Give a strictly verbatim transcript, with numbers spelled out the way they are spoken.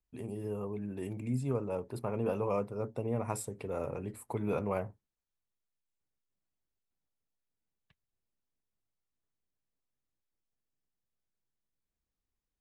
الإنج- والانجليزي، ولا بتسمع اغاني بقى لغات لغات تانية؟ انا حاسك كده ليك في كل الانواع.